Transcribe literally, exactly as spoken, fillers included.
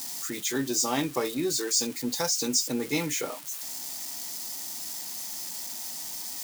creature designed by users and contestants in the game show.